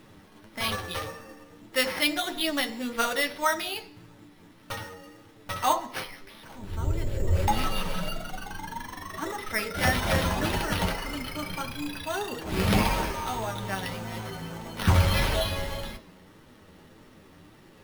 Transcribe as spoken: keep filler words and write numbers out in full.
Thank you. The single human who voted for me? Oh, people voted for me. I'm afraid that the sleeper is coming to a fucking close. Oh, I'm dying.